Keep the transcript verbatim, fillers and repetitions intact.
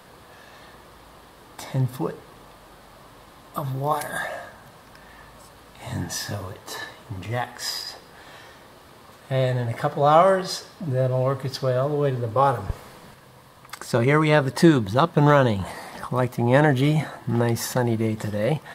ten foot of water. And so it injects. And in a couple hours, that'll work its way all the way to the bottom. So here we have the tubes up and running, collecting energy. Nice sunny day today.